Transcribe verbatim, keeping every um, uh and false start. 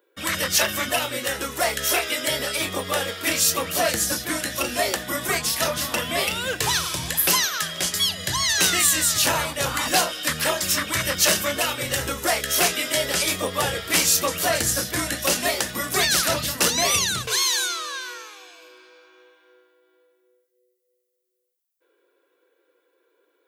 With the check phenomenon, the red dragon and the eagle, but a peaceful place, the beautiful land with rich culture and men. This is China, we love the country. With the check phenomenon, the red dragon and the eagle, but a peaceful place, the beautiful land with rich culture and men.